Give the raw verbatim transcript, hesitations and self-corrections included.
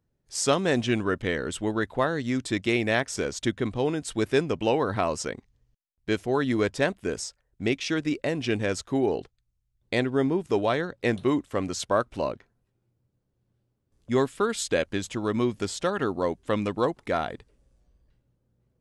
Some engine repairs will require you to gain access to components within the blower housing. Before you attempt this, make sure the engine has cooled, and remove the wire and boot from the spark plug. Your first step is to remove the starter rope from the rope guide.